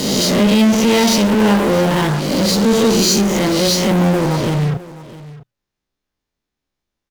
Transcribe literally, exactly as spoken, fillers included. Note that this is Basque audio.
Esperientzia sekulako da, ez duzu bizitzen beste modu batean.